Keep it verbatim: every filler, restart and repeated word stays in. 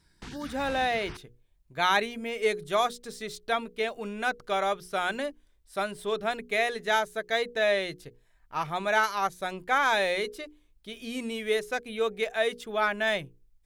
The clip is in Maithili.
बुझल अछि। गाड़ीमे एग्जॉस्ट सिस्टमकेँ उन्नत करब सन संशोधन कयल जा सकैत अछि आ हमरा आशंका अछि कि ई निवेशक योग्य अछि वा नहि।